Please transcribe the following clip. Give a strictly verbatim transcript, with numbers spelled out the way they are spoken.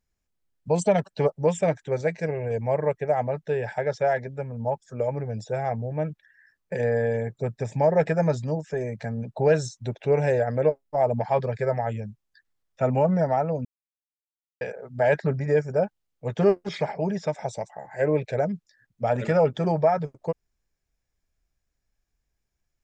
بص انا كنت بص انا كنت بذاكر مره كده، عملت حاجه سيئه جدا من المواقف اللي عمري ما انساها عموما. آه كنت في مره كده مزنوق في كان كويز دكتور هيعمله على محاضره كده معينه. فالمهم يا معلم، بعت له البي دي اف ده، قلت له اشرحه لي صفحه صفحه، حلو الكلام. بعد حلو. كده قلت له بعد